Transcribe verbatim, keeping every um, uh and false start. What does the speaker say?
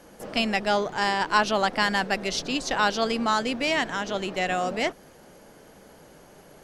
کەین لەگەڵ ئاژەڵەکانە بەگشتی چ ئاژەڵی ماڵی بێ یان ئاژەڵی دەرەوە بێت.